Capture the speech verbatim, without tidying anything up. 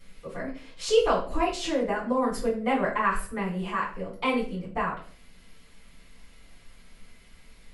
over. She felt quite sure that Lawrence would never ask Maggie Hatfield anything about it.